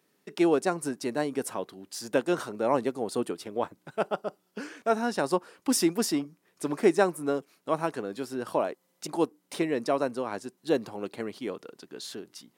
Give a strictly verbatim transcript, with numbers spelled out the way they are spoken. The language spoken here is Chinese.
给我这样子简单一个草图，直的跟横的，然后你就跟我收九千万。那他想说不行不行，怎么可以这样子呢？然后他可能就是后来经过天人交战之后，还是认同了 Karen Hill 的这个设计。